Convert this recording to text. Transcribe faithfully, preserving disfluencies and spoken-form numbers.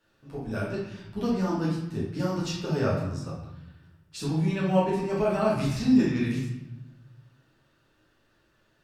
popülerdi. Bu da bir anda gitti. Bir anda çıktı hayatınızdan. İşte bugün yine muhabbetini yaparken vitrin dedi biri.